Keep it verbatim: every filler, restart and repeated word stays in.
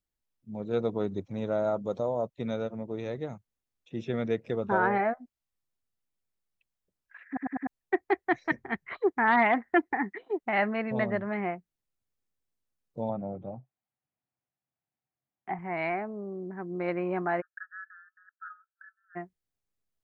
मुझे तो कोई दिख नहीं रहा है, आप बताओ आपकी नज़र में कोई है क्या? शीशे में देख के हाँ बताओ आप। है। हाँ है। है, मेरी कौन? नजर में है। कौन है बताओ। है। हम मेरी हमारी है।